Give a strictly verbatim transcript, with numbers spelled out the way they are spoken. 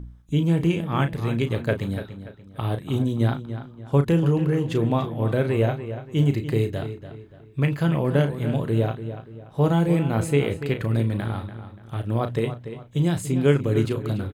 ᱤᱧ ᱟᱹᱰᱤ ᱟᱸᱴ ᱨᱮᱸᱜᱮᱡ ᱟᱠᱟᱫᱤᱧᱟ ᱟᱨ ᱤᱧ ᱤᱧᱟᱹᱜ ᱦᱳᱴᱮᱞ ᱨᱩᱢ ᱨᱮ ᱡᱚᱢᱟᱜ ᱚᱰᱟᱨ ᱨᱮᱭᱟᱜ ᱤᱧ ᱨᱤᱠᱟᱹᱭᱮᱫᱟ, ᱢᱮᱱᱠᱷᱟᱱ ᱚᱰᱟᱨ ᱮᱢᱚᱜ ᱨᱮᱭᱟᱜ ᱦᱚᱨᱟ ᱨᱮ ᱱᱟᱥᱮ ᱮᱴᱠᱮᱴᱚᱬᱮ ᱢᱮᱱᱟᱜᱼᱟ ᱟᱨ ᱱᱚᱶᱟᱛᱮ ᱤᱧᱟᱹᱜ ᱥᱤᱸᱜᱟᱹᱲ ᱵᱟᱹᱲᱤᱡᱚᱜ ᱠᱟᱱᱟ ᱾